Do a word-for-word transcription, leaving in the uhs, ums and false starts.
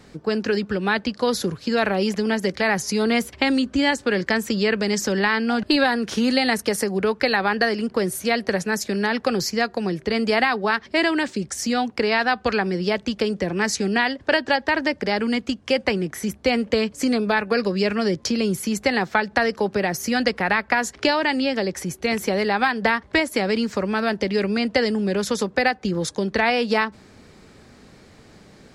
Encuentro diplomático surgido a raíz de unas declaraciones emitidas por el canciller venezolano Iván Gil, en las que aseguró que la banda delincuencial transnacional conocida como el Tren de Aragua era una ficción creada por la mediática internacional para tratar de crear una etiqueta inexistente. Sin embargo, el gobierno de Chile insiste en la falta de cooperación de Caracas, que ahora niega la existencia de la banda, pese a haber informado anteriormente de numerosos operativos contra ella.